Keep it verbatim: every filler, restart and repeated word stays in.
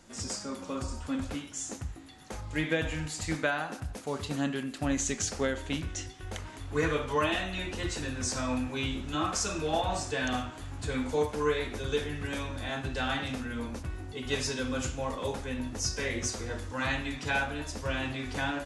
Let's just go close to Twin Peaks. Three bedrooms, two bath, one thousand four hundred twenty-six square feet. We have a brand new kitchen in this home. We knocked some walls down to incorporate the living room and the dining room. It gives it a much more open space. We have brand new cabinets, brand new countertops.